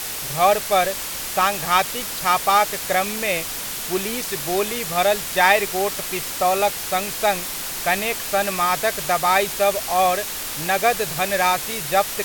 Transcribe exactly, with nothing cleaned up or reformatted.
घर पर सांघातिक छापाक क्रममे पुलिस गोली भरल चारि गोट पिस्तौलक सङ्ग सङ्ग कनेक सन मादक दबाइ सभ आओर नगद धनराशि जब्त